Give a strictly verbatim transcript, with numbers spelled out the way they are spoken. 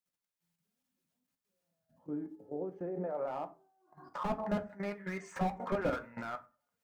Rue Roger Merlin, trente-neuf mille huit cents Colonne